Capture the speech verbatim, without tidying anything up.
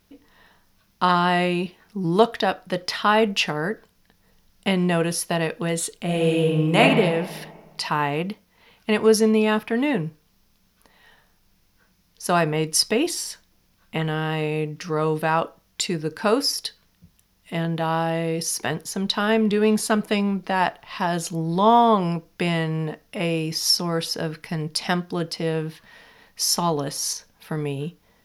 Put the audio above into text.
I looked up the tide chart and noticed that it was a negative tide and it was in the afternoon. So I made space and I drove out to the coast and I spent some time doing something that has long been a source of contemplative solace for me,